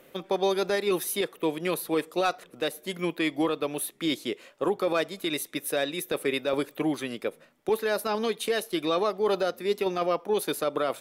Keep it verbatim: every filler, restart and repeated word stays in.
Он поблагодарил всех, кто внес свой вклад в достигнутые городом успехи, руководителей, специалистов и рядовых тружеников. После основной части глава города ответил на вопросы собравшихся.